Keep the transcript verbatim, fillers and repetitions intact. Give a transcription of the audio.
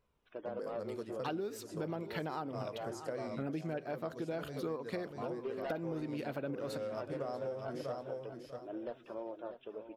alles, wenn man keine Ahnung hat. Dann habe ich mir halt einfach gedacht, so, okay, dann muss ich mich einfach damit auseinandersetzen.